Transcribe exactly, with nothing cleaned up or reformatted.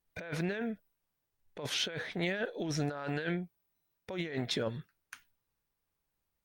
pewnym, powszechnie uznanym pojęciom.